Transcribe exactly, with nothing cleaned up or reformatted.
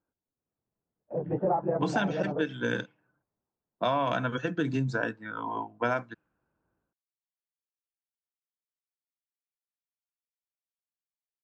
بتلعب لعبة بص انا معينة بحب بس؟ ال اه انا بحب الجيمز عادي وبلعب.